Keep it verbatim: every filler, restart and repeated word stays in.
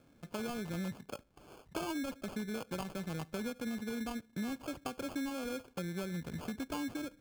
Apoyo desde México. Todo mundo es posible gracias al apoyo que nos brindan nuestros patrocinadores, el World Intensity Council